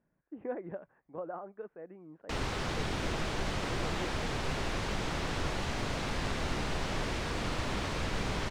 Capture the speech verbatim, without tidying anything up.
Yeah, yeah. Got the uncle standing inside.